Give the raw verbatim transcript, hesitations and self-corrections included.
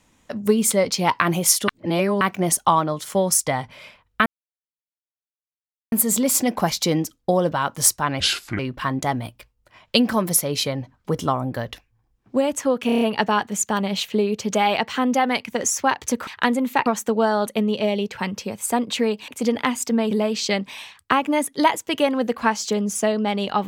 researcher and historian Agnes Arnold Forster answers listener questions all about the Spanish flu pandemic, in conversation with Lauren Good. We're talking about the Spanish flu today, a pandemic that swept and infected across the world in the early twentieth century. Did an estimation. Agnes, let's begin with the question so many of